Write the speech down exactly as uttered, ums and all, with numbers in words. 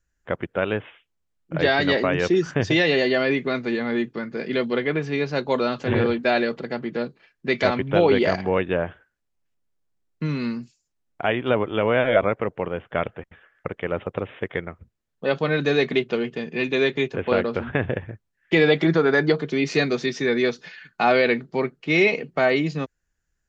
capitales, ahí Ya, sí no ya, fallo. sí, sí, ya, ya, ya me di cuenta, ya me di cuenta. Y lo peor es que te sigues acordando hasta el día de hoy, dale, otra capital de Capital de Camboya. Camboya. Hmm, Ahí la, la voy a agarrar, pero por descarte, porque las otras sé que no. Voy a poner el D de Cristo, ¿viste? El D de Cristo es Exacto. poderoso. ¿Qué D de Cristo? D de Dios que estoy diciendo, sí, sí, de Dios. A ver, ¿por qué país no?